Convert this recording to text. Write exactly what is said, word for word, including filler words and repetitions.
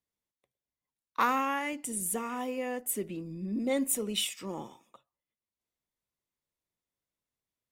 I desire to be mentally strong.